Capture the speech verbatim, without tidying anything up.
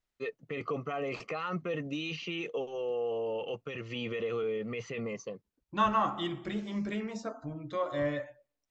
Per comprare il camper, dici, o, o per vivere eh, mese e mese? No, no, il pri- in primis appunto è